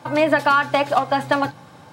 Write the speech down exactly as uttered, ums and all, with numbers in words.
में ज़कात टैक्स और कस्टम